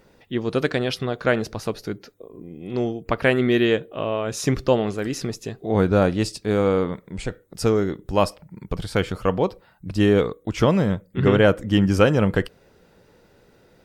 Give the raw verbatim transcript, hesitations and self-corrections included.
И вот это, конечно, крайне способствует, ну, по крайней мере, э, симптомам зависимости. Ой, да, есть э, вообще целый пласт потрясающих работ, где ученые mm-hmm. говорят геймдизайнерам, как